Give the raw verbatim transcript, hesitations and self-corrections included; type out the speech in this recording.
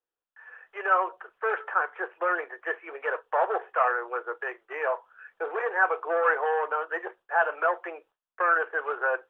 You know, the first time just learning to just even get a bubble started was a big deal. Because we didn't have a glory hole. No, they just had a melting furnace. It was a